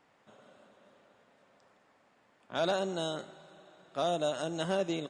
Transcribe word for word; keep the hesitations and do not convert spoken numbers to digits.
على أن قال أن هذه